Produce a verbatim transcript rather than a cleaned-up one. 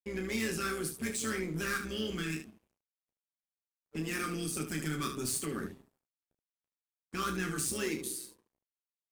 to me as I was picturing that moment, and yet I'm also thinking about this story. God never sleeps.